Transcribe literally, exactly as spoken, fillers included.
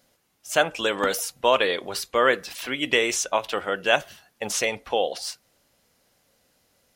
Centliver's body was buried three days after her death in Saint Paul's.